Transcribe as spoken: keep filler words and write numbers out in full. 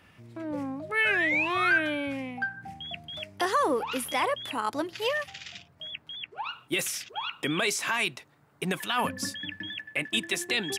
Oh, is that a problem here? Yes, the mice hide in the flowers and eat the stems